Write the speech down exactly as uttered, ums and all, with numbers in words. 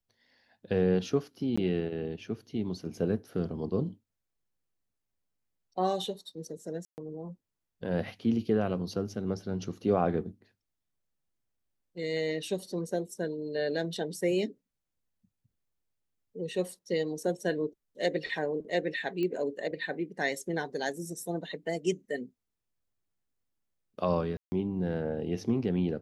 آه، شفتي آه، شفتي مسلسلات في رمضان؟ اه، شفت مسلسلات في رمضان. آه، احكي لي كده على مسلسل مثلا شفتيه وعجبك. آه، شفت مسلسل لام شمسية، وشفت مسلسل وتقابل ح- وتقابل حبيب او تقابل حبيب بتاع ياسمين عبد العزيز، اصلا انا بحبها جدا. اه ياسمين، آه، ياسمين جميلة